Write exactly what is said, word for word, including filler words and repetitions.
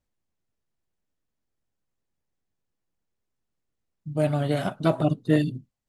Bueno, ya la parte,